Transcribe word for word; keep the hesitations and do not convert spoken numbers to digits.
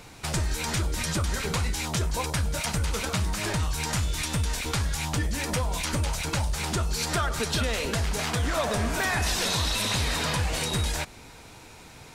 Start the chain. You're the master.